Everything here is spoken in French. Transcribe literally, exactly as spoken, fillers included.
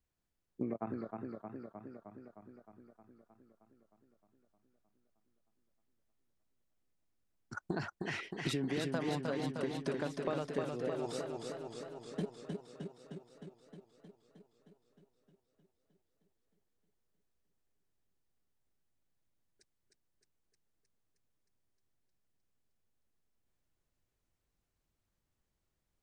বাহ! J'aime bien ta mentalité, tu te casses pas la tête pour ça.